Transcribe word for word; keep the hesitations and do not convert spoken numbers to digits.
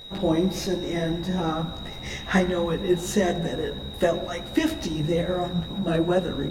points, and, and uh, I know it, it said that it felt like fifty there on my weather report.